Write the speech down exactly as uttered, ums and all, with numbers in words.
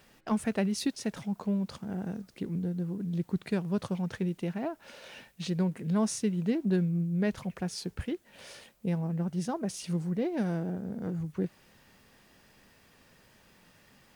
En fait, à l'issue de cette rencontre, euh, qui- de, de vos- les coups de cœur, votre rentrée littéraire, j'ai donc lancé l'idée de mettre en place ce prix et en leur disant, bah, si vous voulez, euh, vous pouvez